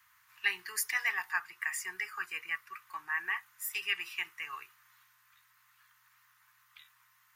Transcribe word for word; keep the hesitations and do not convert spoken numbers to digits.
La industria de la fabricación de joyería turcomana sigue vigente hoy.